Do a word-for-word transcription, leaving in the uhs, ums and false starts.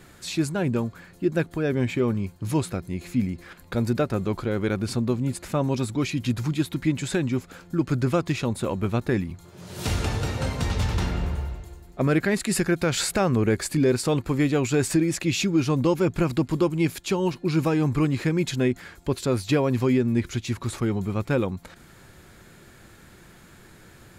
się znajdą, jednak pojawią się oni w ostatniej chwili. Kandydata do Krajowej Rady Sądownictwa może zgłosić dwudziestu pięciu sędziów lub dwa tysiące obywateli. Amerykański sekretarz stanu Rex Tillerson powiedział, że syryjskie siły rządowe prawdopodobnie wciąż używają broni chemicznej podczas działań wojennych przeciwko swoim obywatelom.